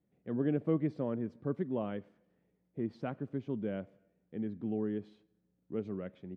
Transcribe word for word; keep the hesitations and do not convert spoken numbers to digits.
And we're going to focus on his perfect life, his sacrificial death, and his glorious resurrection.